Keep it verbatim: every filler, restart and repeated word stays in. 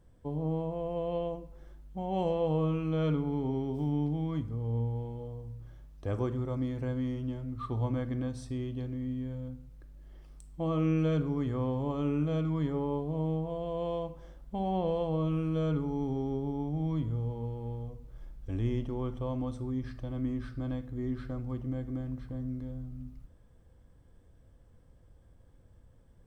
Halleluja! Te vagy, Uram, én reményem, soha meg ne szégyenüljek. Halleluja, halleluja, halleluja! Légy oltalmazó Istenem és menekvésem, hogy megments engem.